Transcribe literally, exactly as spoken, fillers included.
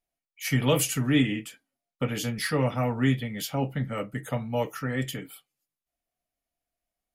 She loves to read, but is unsure how reading is helping her become more creative.